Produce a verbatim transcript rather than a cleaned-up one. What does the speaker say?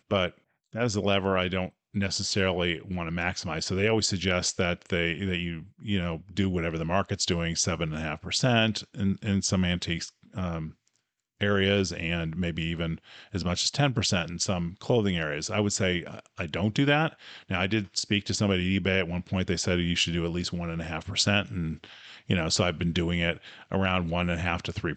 but that is a lever I don't necessarily want to maximize. So they always suggest that they that you you know do whatever the market's doing, seven and a half percent in in some antiques um, areas, and maybe even as much as ten percent in some clothing areas. I would say I don't do that. Now, I did speak to somebody at eBay at one point. They said you should do at least one and a half percent, and you know, so I've been doing it around one and a half to three